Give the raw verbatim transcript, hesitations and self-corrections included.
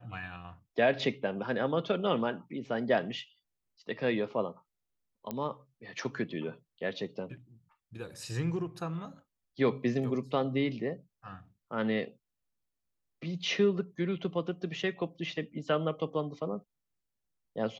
Ama ya. Gerçekten hani amatör normal bir insan gelmiş işte kayıyor falan. Ama ya çok kötüydü gerçekten. Bir, bir dakika sizin gruptan mı? Yok bizim Yok. gruptan değildi. Ha. Hani bir çığlık, gürültü, patırtı bir şey koptu işte insanlar toplandı falan. Yani